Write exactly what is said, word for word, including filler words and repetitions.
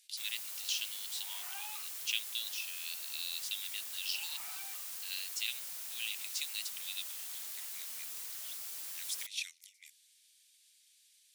посмотреть на толщину самого провода. Чем толще э, сама медная жила, э, тем более эффективно эти провода будут. Я встречал не